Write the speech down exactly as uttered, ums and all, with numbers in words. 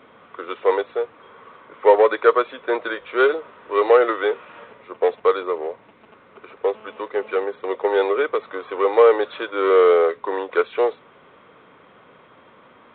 que je sois médecin. Il faut avoir des capacités intellectuelles vraiment élevées. Je pense pas les avoir. Je pense plutôt qu'infirmier ça me conviendrait parce que c'est vraiment un métier de communication.